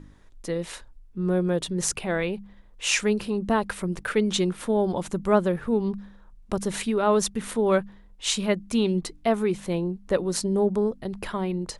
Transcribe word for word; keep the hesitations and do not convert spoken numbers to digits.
"Div," murmured Miss Carey, shrinking back from the cringing form of the brother whom, but a few hours before, she had deemed everything that was noble and kind.